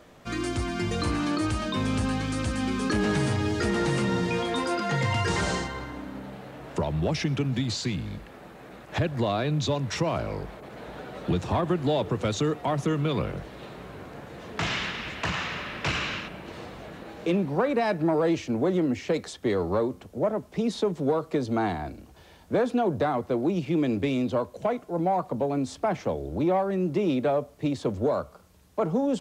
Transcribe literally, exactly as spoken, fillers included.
From Washington, D C, Headlines on Trial with Harvard Law professor Arthur Miller. In great admiration, William Shakespeare wrote, "What a piece of work is man." There's no doubt that we human beings are quite remarkable and special. We are indeed a piece of work. But whose